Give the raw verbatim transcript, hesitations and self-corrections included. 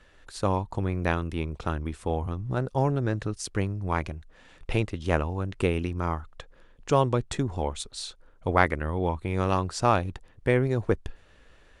saw coming down the incline before him an ornamental spring wagon, painted yellow and gaily marked, drawn by two horses, a wagoner walking alongside, bearing a whip.